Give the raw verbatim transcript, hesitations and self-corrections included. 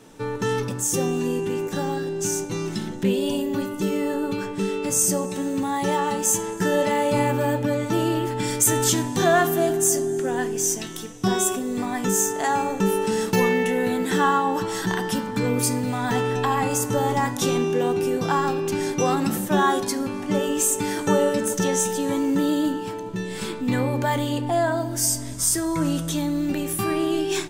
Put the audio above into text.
It's only because being with you has opened my eyes. Could I ever believe such a perfect surprise? I keep asking myself, wondering how. I keep closing my eyes, but I can't block you out. Wanna fly to a place where it's just you and me, nobody else, so we can be free.